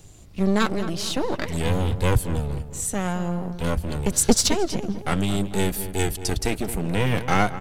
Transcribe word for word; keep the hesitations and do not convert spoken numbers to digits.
you're not really sure. Yeah, definitely. So definitely, it's it's changing. I mean, if if to take it from there, I